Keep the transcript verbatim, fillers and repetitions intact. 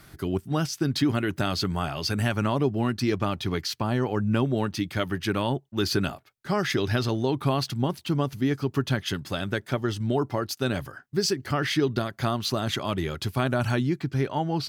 with less than two hundred thousand miles and have an auto warranty about to expire or no warranty coverage at all? Listen up. CarShield has a low-cost month-to-month vehicle protection plan that covers more parts than ever. Visit carshield dot com slash audio to find out how you could pay almost